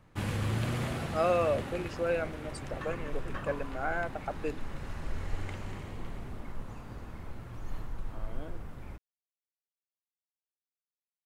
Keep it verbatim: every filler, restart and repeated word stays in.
اه كل شويه يعمل نفسه تعبان ويروح يتكلم معاه فحبيته.